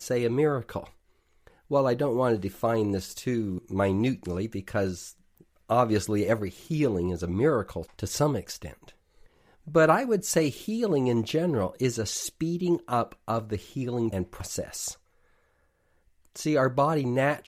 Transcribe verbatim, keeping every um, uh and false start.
say, a miracle? Well, I don't want to define this too minutely because obviously every healing is a miracle to some extent. But I would say healing in general is a speeding up of the healing and process. See, our body naturally